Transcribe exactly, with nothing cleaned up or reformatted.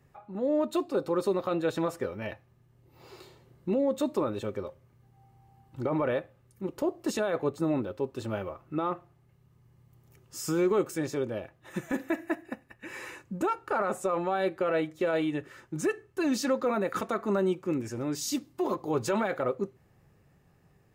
もうちょっとで取れそうな感じはしますけどね。もうちょっとなんでしょうけど。頑張れ。もう取ってしまえばこっちのもんだよ。取ってしまえば。な。すごい苦戦してるね。だからさ、前から行きゃいいね。絶対後ろからね、堅くなに行くんですよね。尻尾がこう邪魔やから、うっ